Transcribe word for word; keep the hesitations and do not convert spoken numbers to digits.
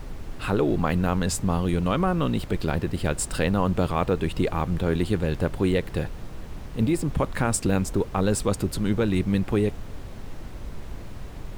Hallo, mein Name ist Mario Neumann und ich begleite dich als Trainer und Berater durch die abenteuerliche Welt der Projekte. In diesem Podcast lernst du alles, was du zum Überleben in Projekten